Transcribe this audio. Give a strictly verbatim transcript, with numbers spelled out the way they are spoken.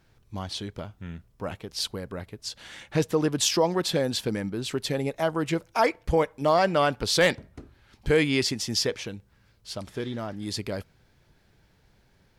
MySuper, mm. brackets, square brackets, has delivered strong returns for members, returning an average of eight point nine nine percent per year since inception, some thirty-nine years ago.